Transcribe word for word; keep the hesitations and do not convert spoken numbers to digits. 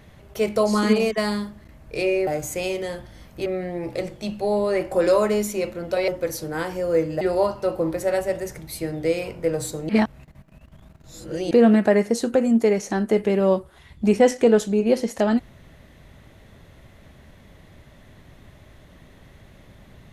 qué toma Sí, era, eh, la escena, y, mm, el tipo de colores, y de pronto había el personaje o del... Luego tocó empezar a hacer descripción de, de los sonidos. ya. Pero me parece súper interesante, pero dices que los vídeos estaban